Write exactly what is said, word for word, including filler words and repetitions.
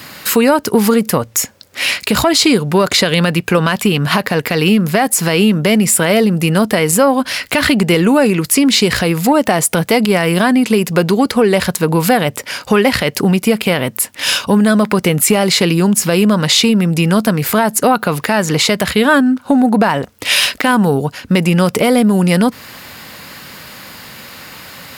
שותפויות ובריתות. ככל שירבו הקשרים הדיפלומטיים, הכלכליים והצבאיים בין ישראל למדינות האזור, כך יגדלו האילוצים שיחייבו את האסטרטגיה האיראנית להתבדרות הולכת וגוברת, הולכת ומתייקרת. אמנם הפוטנציאל של איום צבאי ממשי ממדינות המפרץ או הקווקז לשטח איראן הוא מוגבל. כאמור, מדינות אלה מעוניינות